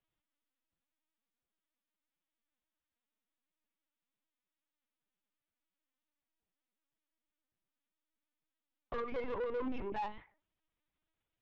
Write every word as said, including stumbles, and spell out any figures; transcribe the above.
OK， 我都明白。